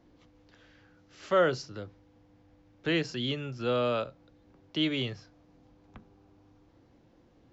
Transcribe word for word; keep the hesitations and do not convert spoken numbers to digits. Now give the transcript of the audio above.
First, place in the dividends.